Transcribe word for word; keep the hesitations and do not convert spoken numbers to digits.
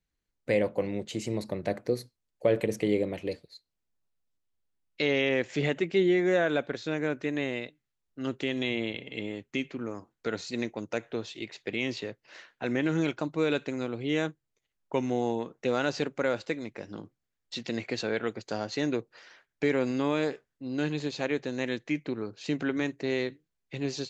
pero con muchísimos contactos, ¿cuál crees que llegue más lejos? Eh, fíjate que llega la persona que no tiene, no tiene eh, título, pero sí tiene contactos y experiencia. Al menos en el campo de la tecnología, como te van a hacer pruebas técnicas, ¿no? Sí tienes que saber lo que estás haciendo, pero no es, no es necesario tener el título, simplemente es